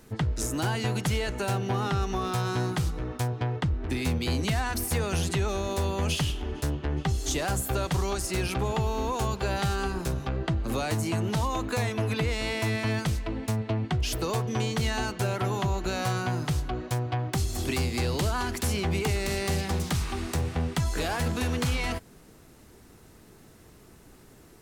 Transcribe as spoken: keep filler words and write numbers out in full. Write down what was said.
Знаю, где-то, мама, ты меня все ждешь. Часто просишь Бога в одинокой мгле, чтоб меня дорога привела к тебе. Как бы мне